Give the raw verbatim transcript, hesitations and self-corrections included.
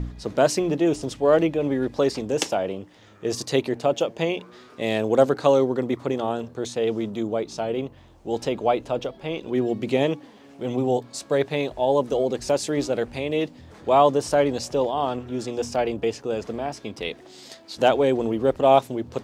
So best thing to do, since we're already going to be replacing this siding, is to take your touch-up paint and whatever color we're going to be putting on, per se, we do white siding, we'll take white touch-up paint. We will begin and we will spray paint all of the old accessories that are painted while this siding is still on, using this siding basically as the masking tape. So that way when we rip it off and we put